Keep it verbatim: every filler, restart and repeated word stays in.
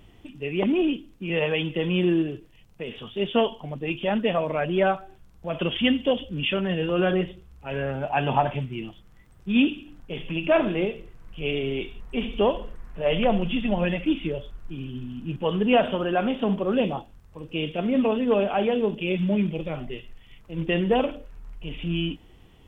de diez mil y de veinte mil pesos. Eso, como te dije antes, ahorraría cuatrocientos millones de dólares a, a los argentinos. Y explicarle que esto traería muchísimos beneficios y, y pondría sobre la mesa un problema. Porque también, Rodrigo, hay algo que es muy importante. Entender que si